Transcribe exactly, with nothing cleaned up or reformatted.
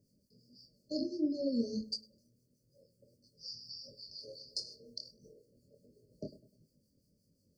I don't know yet.